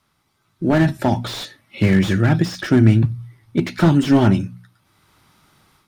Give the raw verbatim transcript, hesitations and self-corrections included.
When a fox hears a rabbit screaming, it comes running.